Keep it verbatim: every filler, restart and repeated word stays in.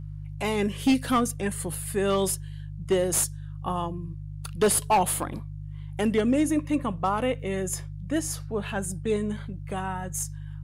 and he comes and fulfills this um, this offering. And the amazing thing about it is this has been God's